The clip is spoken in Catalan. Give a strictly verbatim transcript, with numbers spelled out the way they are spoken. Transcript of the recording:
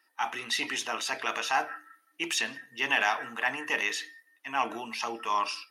A principis del segle passat, Ibsen generà un gran interès en alguns autors.